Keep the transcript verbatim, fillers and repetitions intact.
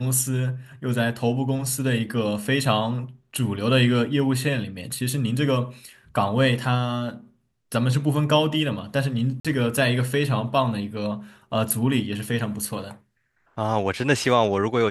公司，又在头部公司的一个非常主流的一个业务线里面。其实您这个岗位它，咱们是不分高低的嘛，但是您这个在一个非常棒的一个呃组里也是非常不错的。啊，我真的希望我如果有